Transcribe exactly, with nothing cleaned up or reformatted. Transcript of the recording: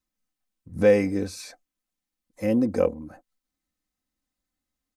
Vegas, and the government